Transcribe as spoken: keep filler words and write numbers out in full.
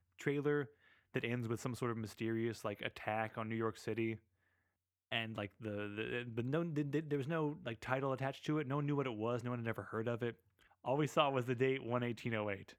trailer that ends with some sort of mysterious like attack on New York City, and like the the but no there was no like title attached to it. No one knew what it was. No one had ever heard of it. All we saw was the date one eighteen oh eight.